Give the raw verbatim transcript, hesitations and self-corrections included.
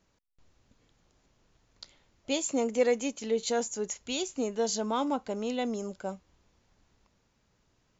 песня где родители участвуют в песне и даже мама камиль аминка